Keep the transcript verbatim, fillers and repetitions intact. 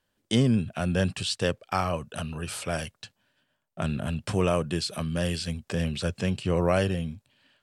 in and then to step out and reflect and, and pull out these amazing themes. I think your writing